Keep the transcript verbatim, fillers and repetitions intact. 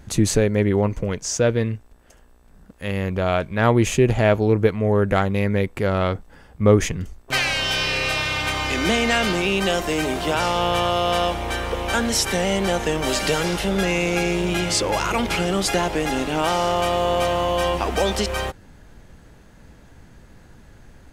to say maybe one point seven, and uh, now we should have a little bit more dynamic uh, motion. It may not mean nothing to y'all, but understand nothing was done for me, so I don't plan on stopping at all. I want it.